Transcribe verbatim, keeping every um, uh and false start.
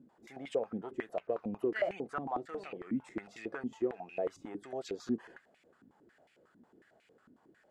心理状况，你都觉得找不到工作。可是你知道吗？社会上有一群其实更需要我们来协助，或者是